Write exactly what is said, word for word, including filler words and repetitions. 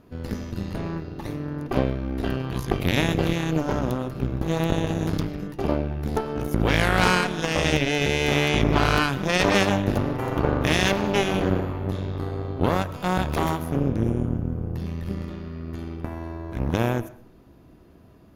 There's a canyon up ahead. That's where I lay my head and do what I often do, and that's